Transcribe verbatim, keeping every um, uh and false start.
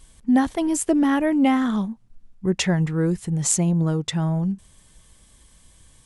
"Nothing is the matter now," returned Ruth in the same low tone.